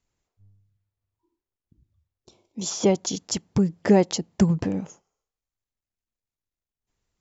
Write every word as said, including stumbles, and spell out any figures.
висячие типы gacha туберов